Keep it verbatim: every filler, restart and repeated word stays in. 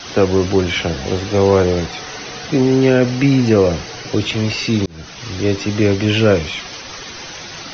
с тобой больше разговаривать. Ты меня обидела очень сильно. Я тебе обижаюсь.